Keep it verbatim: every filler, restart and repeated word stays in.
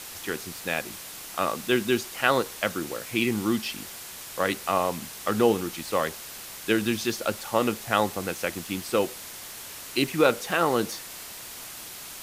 here at Cincinnati. Um, there, there's talent everywhere. Hayden Rucci, right? Um, or Nolan Rucci, sorry. There, there's just a ton of talent on that second team. So if you have talent,